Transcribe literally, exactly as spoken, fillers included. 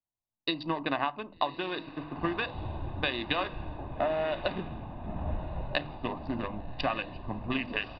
It's not going to happen. I'll do it just to prove it. There you go. Uh, Exorcism challenge completed.